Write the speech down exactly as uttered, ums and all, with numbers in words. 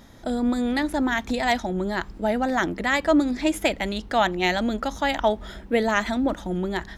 เออมึงนั่งสมาธิอะไรของมึงอะไว้วันหลังก็ได้ก็มึงให้เสร็จอันนี้ก่อนไงแล้วมึงก็ค่อยเอาเวลาทั้งหมดของมึงอะ